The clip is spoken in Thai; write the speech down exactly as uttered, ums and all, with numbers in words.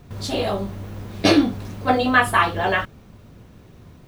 เชล วันนี้มาสายอีกแล้วนะ